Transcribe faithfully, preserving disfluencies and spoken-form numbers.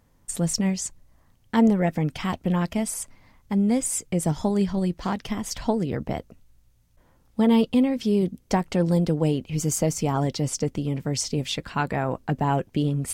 Listeners, I'm the Reverend Kat Banakis, and this is a Holy Holy Podcast Holier Bit. When I interviewed Doctor Linda Waite, who's a sociologist at the University of Chicago, about being